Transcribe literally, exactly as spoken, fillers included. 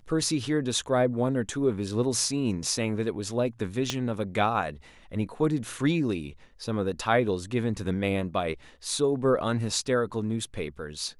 Percy here described one or two of his little scenes, saying that it was like the vision of a god, and he quoted freely some of the titles given to the man by sober, unhysterical newspapers.